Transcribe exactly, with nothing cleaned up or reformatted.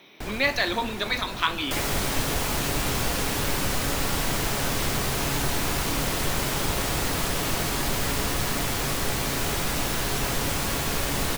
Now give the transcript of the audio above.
มึงแน่ใจหรือว่ามึงจะไม่ทำพังอีก